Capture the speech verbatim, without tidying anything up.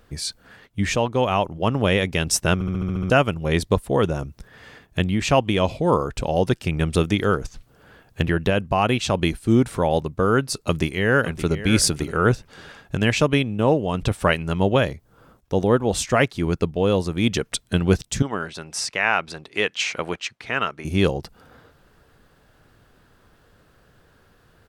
You shall go out one way against them, seven ways before them, and you shall be a horror to all the kingdoms of the earth. And your dead body shall be food for all the birds of the air and for the beasts of the earth, and there shall be no one to frighten them away. The Lord will strike you with the boils of Egypt, and with tumors and scabs and itch, of which you cannot be healed.